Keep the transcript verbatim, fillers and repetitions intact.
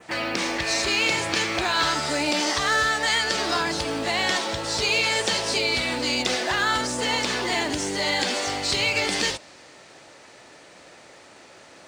She's the prom queen, I'm in the marching band. She is a cheerleader, I'm sitting in the stands. She gets the